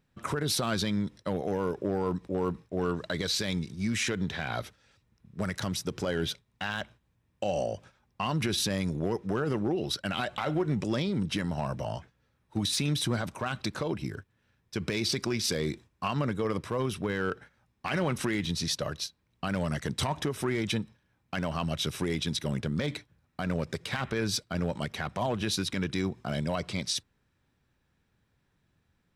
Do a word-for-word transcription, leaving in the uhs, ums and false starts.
criticizing or, or, or, or I guess saying you shouldn't have when it comes to the players at all. I'm just saying, wh- where are the rules? And I, I wouldn't blame Jim Harbaugh, who seems to have cracked a code here, to basically say, I'm going to go to the pros where I know when free agency starts. I know when I can talk to a free agent. I know how much the free agent's going to make. I know what the cap is. I know what my capologist is going to do. And I know I can't. Sp-